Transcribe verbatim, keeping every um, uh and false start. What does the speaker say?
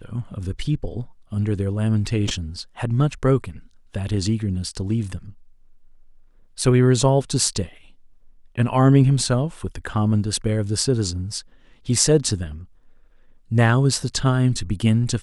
though, of the people, under their lamentations, had much broken that his eagerness to leave them. So he resolved to stay, and arming himself with the common despair of the citizens, he said to them, "Now is the time to begin to